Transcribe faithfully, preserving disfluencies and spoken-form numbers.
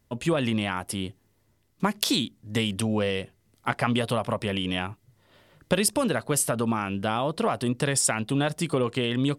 o più allineati. Ma chi dei due ha cambiato la propria linea? Per rispondere a questa domanda ho trovato interessante un articolo che il mio